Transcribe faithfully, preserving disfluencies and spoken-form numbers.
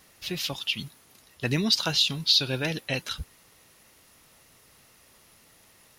Fait fortuit, la démonstration se révèle être